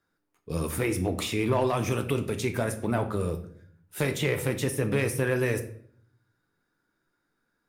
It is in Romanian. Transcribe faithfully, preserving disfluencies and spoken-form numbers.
uh, Facebook și îi luau la înjurături pe cei care spuneau că F C, F C S B, S R L